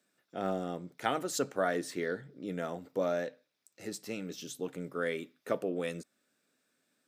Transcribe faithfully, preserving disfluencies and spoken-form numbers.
Um, kind of a surprise here, you know, but his team is just looking great. Couple wins.